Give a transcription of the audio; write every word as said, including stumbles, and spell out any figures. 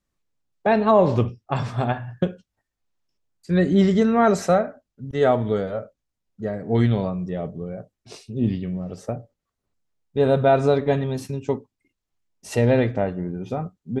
Ben aldım ama şimdi ilgin varsa Diablo'ya, yani oyun olan Diablo'ya ilgin varsa ya da Berserk animesini çok severek takip ediyorsan